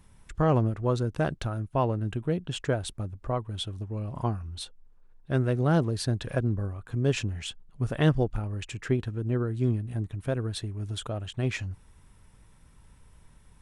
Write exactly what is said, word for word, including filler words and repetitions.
Parliament was at that time fallen into great distress by the progress of the royal arms, and they gladly sent to Edinburgh commissioners with ample powers to treat of a nearer union and confederacy with the Scottish nation.